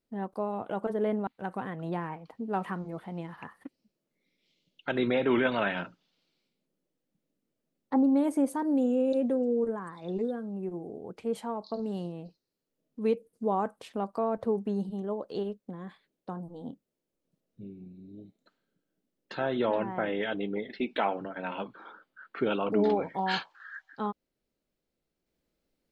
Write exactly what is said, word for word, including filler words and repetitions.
แล้วก็เราก็จะเล่นวะเราก็อ่านนิยายเราทำอยู่แค่เนี้ยค่ะอนิเมะดูเรื่องอะไรฮะอนิเมะซีซั่นนี้ดูหลายเรื่องอยู่ที่ชอบก็มี With Watch แล้วก็ To Be Hero X นะตอนนี้อืมถ้าย้ใช่อนไปอนิเมะที่เก่าหน่อยนะครับเผื่อเราโอ้ดูไว้อ๋ออ๋อ